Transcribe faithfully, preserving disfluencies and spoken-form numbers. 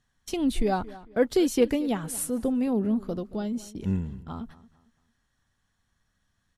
兴趣啊，而这些跟雅思都没有任何的关系。嗯啊。